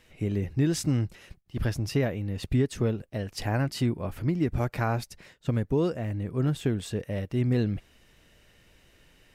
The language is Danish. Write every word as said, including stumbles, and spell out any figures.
Helle Nielsen. De præsenterer en spirituel, alternativ og familiepodcast, som er både er en undersøgelse af det mellem